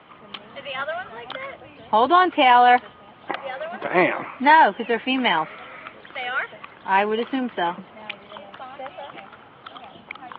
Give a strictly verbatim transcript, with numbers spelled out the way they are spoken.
Are the other ones like that? Hold on, Taylor. Are the other ones? Damn. No, because they're females. They are? I would assume so.